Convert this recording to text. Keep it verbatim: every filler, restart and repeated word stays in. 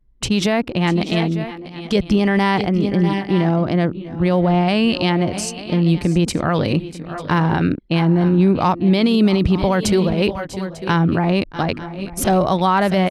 strategic and, and, and get the internet and, and you know in a real way, and it's and you can be too early, um, and then you many many people are too late, um, right? Like so a lot of it